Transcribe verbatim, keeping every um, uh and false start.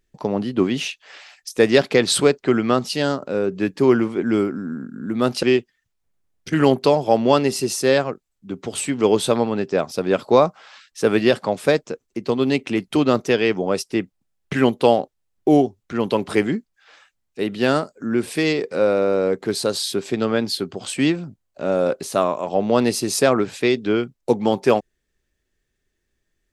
comme on dit, dovish, c'est-à-dire qu'elle souhaite que le maintien euh, de taux élevés, le, le maintien plus longtemps rend moins nécessaire de poursuivre le resserrement monétaire. Ça veut dire quoi? Ça veut dire qu'en fait, étant donné que les taux d'intérêt vont rester plus longtemps hauts, plus longtemps que prévu, eh bien, le fait euh, que ça, ce phénomène se poursuive, euh, ça rend moins nécessaire le fait d'augmenter en